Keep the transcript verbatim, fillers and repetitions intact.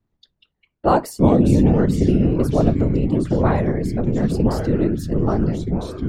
Blackstone University is one of the leading providers of nursing students in London.